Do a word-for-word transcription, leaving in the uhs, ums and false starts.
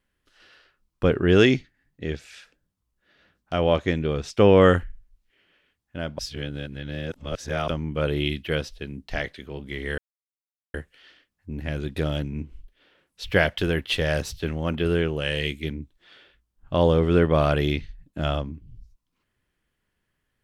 But really, if I walk into a store and I bust in and then it busts out somebody dressed in tactical gear and has a gun strapped to their chest and one to their leg and all over their body, um,